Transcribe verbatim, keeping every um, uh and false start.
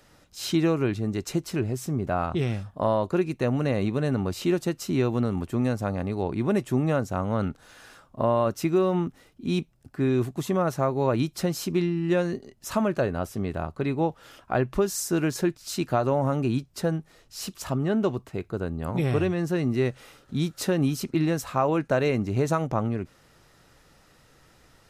시료를 현재 채취를 했습니다. 예. 어, 그렇기 때문에 이번에는 뭐 시료 채취 여부는 뭐 중요한 사항이 아니고 이번에 중요한 사항은 어, 지금 이 그 후쿠시마 사고가 이천십일 년 삼월 달에 났습니다. 그리고 알프스를 설치 가동한 게 이천십삼 년도부터 했거든요. 예. 그러면서 이제 이천이십일 년 사월 달에 이제 해상 방류를